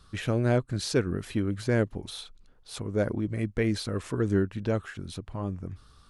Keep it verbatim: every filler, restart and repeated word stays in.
We shall now consider a few examples, so that we may base our further deductions upon them.